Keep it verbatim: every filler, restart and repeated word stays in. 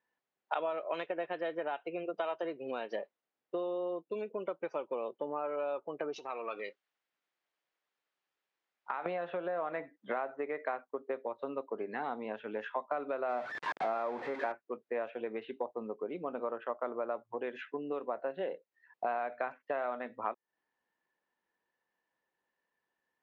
আবার অনেকে দেখা যায় যে রাতে কিন্তু তাড়াতাড়ি ঘুমায় যায়। তো তুমি কোনটা প্রেফার করো? তোমার আহ, কোনটা বেশি ভালো লাগে? আমি আসলে অনেক রাত জেগে কাজ করতে পছন্দ করি না। আমি আসলে সকালবেলা আ উঠে কাজ করতে আসলে বেশি পছন্দ করি। মনে করো সকালবেলা ভোরের সুন্দর বাতাসে আ কাজটা অনেক ভালো